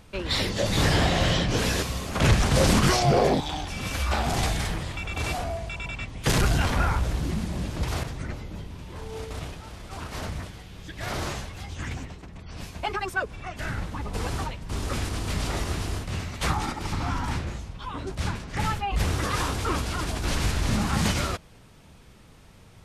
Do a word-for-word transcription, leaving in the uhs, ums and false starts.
Incoming smoke!